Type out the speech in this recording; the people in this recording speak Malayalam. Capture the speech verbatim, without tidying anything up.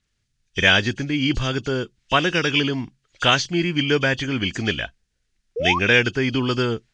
രാജ്യത്തിന്റെ ഈ ഭാഗത്ത് പല കടകളിലും കാശ്മീരി വില്ലോ ബാറ്റുകൾ വിൽക്കുന്നില്ല. നിങ്ങളുടെ അടുത്ത് ഇതുള്ളത്